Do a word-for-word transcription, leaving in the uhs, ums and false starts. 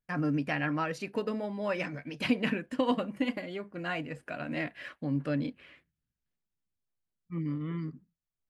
やむみたいなのもあるし、子供もやむみたいになるとね、良くないですからね、本当に。うんうん。